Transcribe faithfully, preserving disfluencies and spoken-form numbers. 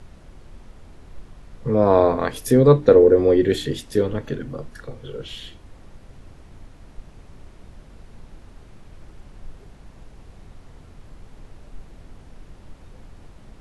まあ、必要だったら俺もいるし、必要なければって感じだし。